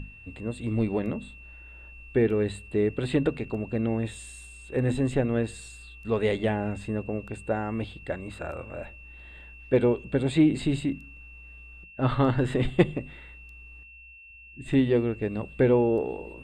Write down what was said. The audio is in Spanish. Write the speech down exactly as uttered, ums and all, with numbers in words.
y muy buenos, pero este, pero siento que como que no es, en esencia no es lo de allá, sino como que está mexicanizado, ¿verdad? Pero, pero sí, sí, sí, ajá, sí, sí, yo creo que no, pero